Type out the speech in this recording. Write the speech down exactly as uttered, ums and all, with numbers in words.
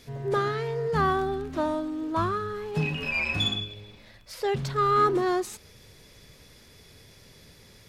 My love alive, Sir Thomas